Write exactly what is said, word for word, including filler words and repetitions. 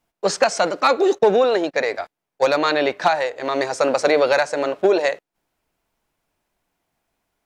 उसका सदका कोई कबूल नहीं करेगा। उलमा ने लिखा है, इमाम हसन बसरी वगैरह से मनकूल है